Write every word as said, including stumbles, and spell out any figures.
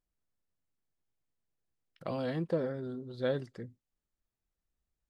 اه يعني انت زعلت.